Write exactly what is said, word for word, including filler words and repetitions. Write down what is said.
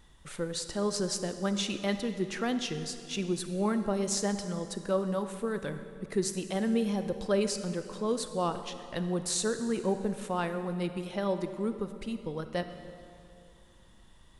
First tells us that when she entered the trenches, she was warned by a sentinel to go no further, because the enemy had the place under close watch and would certainly open fire when they beheld a group of people at that